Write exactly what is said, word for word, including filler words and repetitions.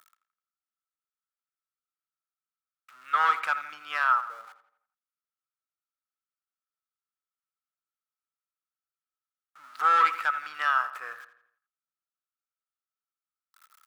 Noi camminiamo. Voi camminate.